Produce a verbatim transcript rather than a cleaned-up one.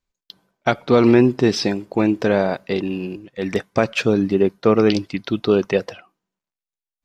Actualmente se encuentra en el despacho del director del Instituto de Teatro.